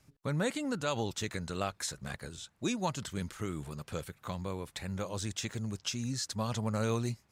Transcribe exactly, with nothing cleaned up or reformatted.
When making the Double Chicken Deluxe at Macca's, we wanted to improve on the perfect combo of tender Aussie chicken with cheese, tomato and aioli.